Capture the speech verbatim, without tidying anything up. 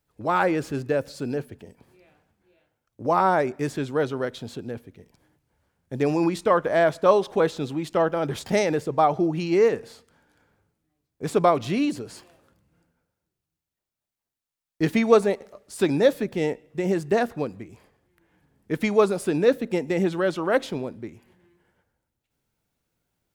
Why is his death significant? Yeah, yeah. Why is his resurrection significant? And then when we start to ask those questions, we start to understand it's about who he is. It's about Jesus. If he wasn't significant, then his death wouldn't be. If he wasn't significant, then his resurrection wouldn't be.